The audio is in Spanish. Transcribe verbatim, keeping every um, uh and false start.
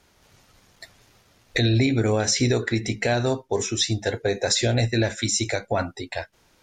El libro ha sido criticado por sus interpretaciones de la física cuántica.